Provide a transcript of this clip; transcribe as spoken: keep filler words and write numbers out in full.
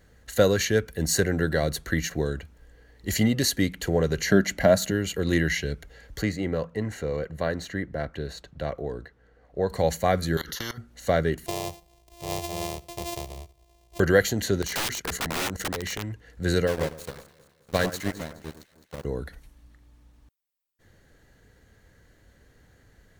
fellowship, and sit under God's preached word. If you need to speak to one of the church pastors or leadership, please email info at vine street baptist dot org or call five oh two, five eight four. For directions to the church or for more information, visit our website, vine street baptist dot org.